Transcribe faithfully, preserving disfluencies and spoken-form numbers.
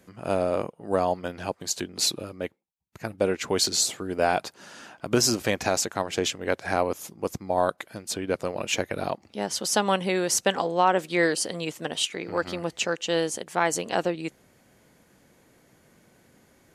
uh, realm and helping students uh, make kind of better choices through that. Uh, but this is a fantastic conversation we got to have with, with Mark, and so you definitely want to check it out. Yes, with someone who has spent a lot of years in youth ministry, mm-hmm. working with churches, advising other youth